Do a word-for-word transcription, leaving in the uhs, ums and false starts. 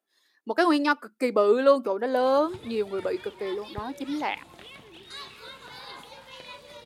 Một cái nguyên nho cực kỳ bự luôn, trời ơi, nó lớn, nhiều người bị cực kỳ luôn, đó chính là